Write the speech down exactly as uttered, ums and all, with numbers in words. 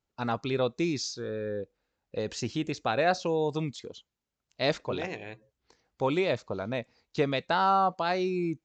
αναπληρωτής ε, ε, ψυχή της παρέας ο Δούμτσιος. Εύκολα. Ναι. Πολύ εύκολα, ναι. Και μετά πάει